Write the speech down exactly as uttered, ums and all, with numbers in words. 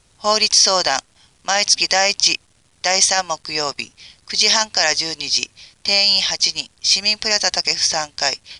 法律相談、毎月だいいち、だいさん木曜日、くじはんからじゅうにじ、定員はちにん、市民プラザ竹府さんかい、